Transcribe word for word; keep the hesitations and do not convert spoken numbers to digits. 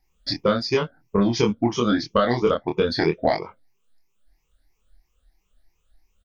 capacitancia producen pulsos de disparos de la potencia adecuada.